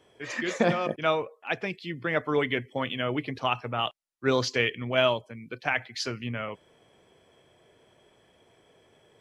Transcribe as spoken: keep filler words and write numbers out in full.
It's good stuff. You know, I think you bring up a really good point. You know, we can talk about real estate and wealth and the tactics of, you know,